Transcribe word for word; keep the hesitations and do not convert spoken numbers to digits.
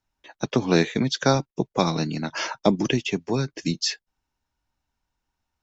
A tohle je chemická popálenina a bude tě bolet víc.